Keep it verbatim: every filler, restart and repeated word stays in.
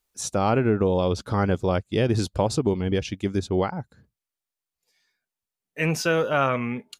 started it all, I was kind of like, yeah, this is possible. Maybe I should give this a whack. And so um,